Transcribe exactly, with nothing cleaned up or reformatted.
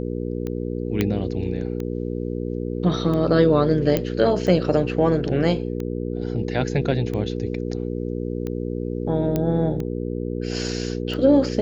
우리나라 동네야. 아하, 나 이거 아는데. 초등학생이 가장 좋아하는 동네? 한 대학생까진 좋아할 수도 있겠다. 어, 초등학생